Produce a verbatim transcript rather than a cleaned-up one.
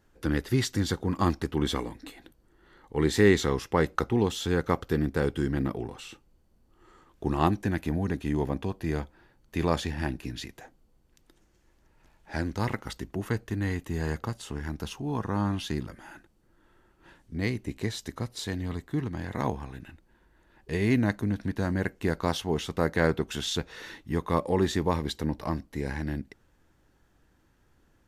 twistinsä, kun Antti tuli salonkiin. Oli seisauspaikka tulossa ja kapteenin täytyi mennä ulos. Kun Antti näki muidenkin juovan totia, tilasi hänkin sitä. Hän tarkasti bufettineitiä ja katsoi häntä suoraan silmään. Neiti kesti katseen ja oli kylmä ja rauhallinen. Ei näkynyt mitään merkkiä kasvoissa tai käytöksessä, joka olisi vahvistanut Anttia hänen